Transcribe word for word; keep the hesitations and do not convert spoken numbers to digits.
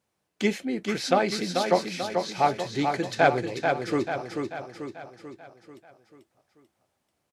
Give me precise instructions how to decontaminate the truth.